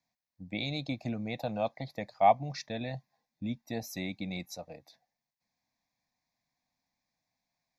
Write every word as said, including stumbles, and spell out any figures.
Wenige Kilometer nördlich der Grabungsstelle liegt der See Genezareth.